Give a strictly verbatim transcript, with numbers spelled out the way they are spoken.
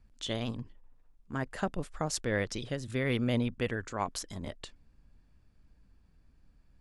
Jane, my cup of prosperity has very many bitter drops in it.